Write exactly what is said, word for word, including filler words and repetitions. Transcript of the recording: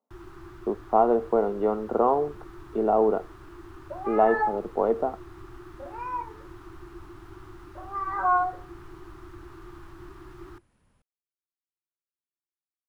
Sus padres fueron John Round y Laura, la hija del poeta